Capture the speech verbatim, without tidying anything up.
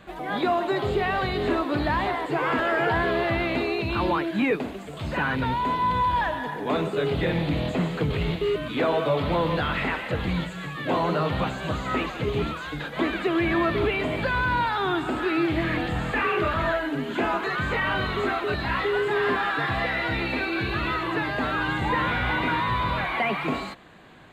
You're the challenge of a lifetime. I want you, Simon. Once again we two compete. You're the one I have to beat. One of us must face defeat. Victory will be so sweet. Simon, you're the challenge of a lifetime. Thank you.